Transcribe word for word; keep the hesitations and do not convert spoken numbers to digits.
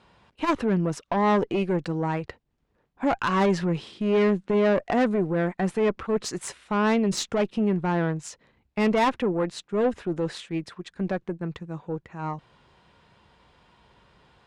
Catherine was all eager delight. Her eyes were here, there, everywhere as they approached its fine and striking environs, and afterwards drove through those streets which conducted them to the hotel.